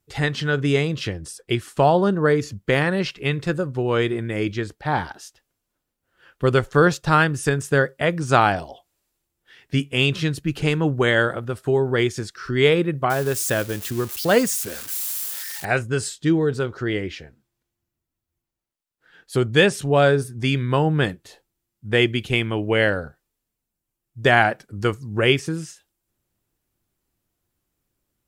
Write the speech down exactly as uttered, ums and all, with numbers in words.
Tension of the Ancients, a fallen race banished into the void in ages past. For the first time since their exile, the ancients became aware of the four races created by the seven to replace them as the stewards of creation. So this was the moment they became aware that the races